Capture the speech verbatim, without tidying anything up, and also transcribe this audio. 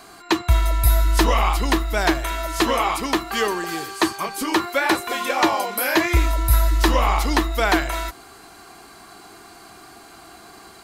Drop. Too fast. Drop. Too furious. I'm too fast for y'all, man. Drop. Too fast.